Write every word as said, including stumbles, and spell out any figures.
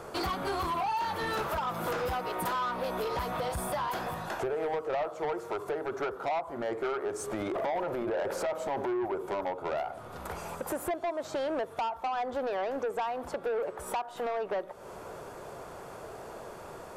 Today, look at our choice for favorite drip coffee maker. It's the Bonavita Exceptional Brew with Thermal Carafe. It's a simple machine with thoughtful engineering designed to brew exceptionally good